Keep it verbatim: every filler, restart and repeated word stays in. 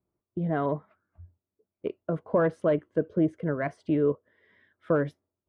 you know, of course, like the police can arrest you for